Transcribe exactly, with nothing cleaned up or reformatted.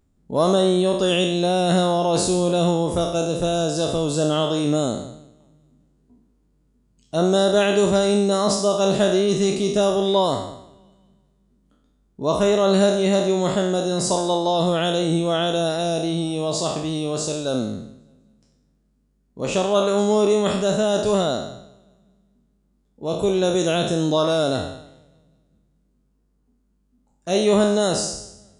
ومن يطع الله ورسوله فقد فاز فوزا عظيما. أما بعد، فإن أصدق الحديث كتاب الله، وخير الهدي هدي محمد صلى الله عليه وعلى آله وصحبه وسلم، وشر الأمور محدثاتها، وكل بدعة ضلالة. أيها الناس،